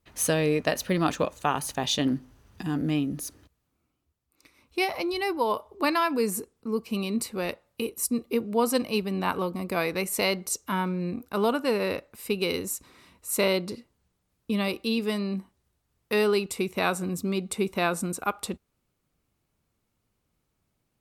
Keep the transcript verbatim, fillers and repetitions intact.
So that's pretty much what fast fashion uh, means. Yeah, and you know what? When I was looking into it, it's it wasn't even that long ago. They said um, a lot of the figures said, you know, even early two thousands, mid two thousands, up to